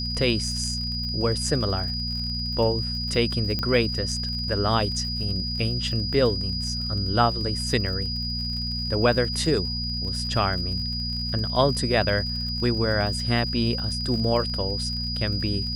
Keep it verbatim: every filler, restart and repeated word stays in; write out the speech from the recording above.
tastes were similar, both taking the greatest delight in ancient buildings and lovely scenery. The weather, too, was charming, and altogether we were as happy as two mortals can be